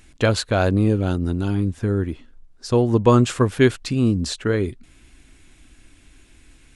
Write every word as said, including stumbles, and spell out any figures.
Just got in on the nine thirty. Sold the bunch for fifteen straight.